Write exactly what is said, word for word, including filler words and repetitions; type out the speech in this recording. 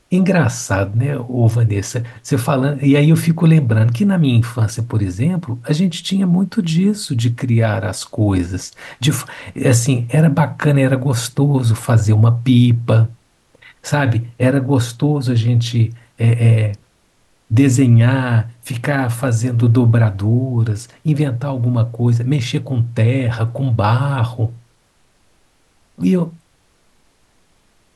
Engraçado, né, ô Vanessa? Você falando, e aí eu fico lembrando que na minha infância, por exemplo, a gente tinha muito disso, de criar as coisas, de, f- assim, era bacana, era gostoso fazer uma pipa, sabe? Era gostoso a gente é, é, desenhar, ficar fazendo dobraduras, inventar alguma coisa, mexer com terra, com barro. E eu,